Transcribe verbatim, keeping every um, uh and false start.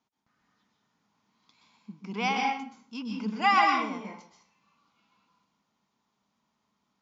Грет играет.